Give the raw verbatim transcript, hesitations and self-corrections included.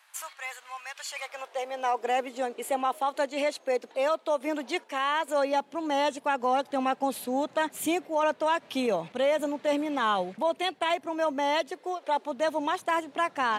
Surpresa, no momento eu cheguei aqui no terminal, greve de ônibus. Isso é uma falta de respeito. Eu tô vindo de casa, eu ia pro médico agora, que tem uma consulta. Cinco horas eu tô aqui, ó, presa no terminal. Vou tentar ir pro meu médico pra poder, vou mais tarde pra cá.